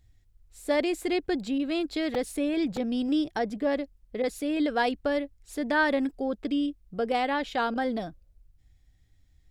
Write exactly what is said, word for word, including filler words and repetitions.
सरीसृप जीवें च रसेल जमीनी अजगर, रसेल वाइपर, सधारण कोतरी बगैरा शामल न।